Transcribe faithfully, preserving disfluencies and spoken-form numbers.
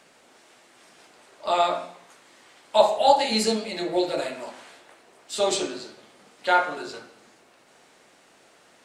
Uh, of all the isms in the world that I know, socialism, capitalism,